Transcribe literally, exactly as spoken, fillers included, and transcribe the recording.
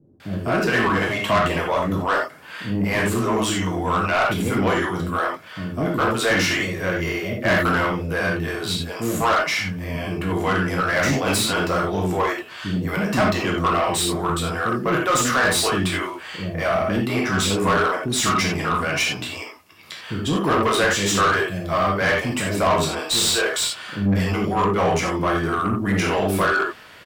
Uh, today we're going to be talking about GRIP. And for those of you who are not familiar with GRIP, uh, GRIP is actually an acronym that is in French. And to avoid an international incident, I will avoid even attempting to pronounce the words in there. But it does translate to uh, a dangerous environment search and intervention team. So GRIP was actually started uh, back in two thousand six in Noord, Belgium by their regional fire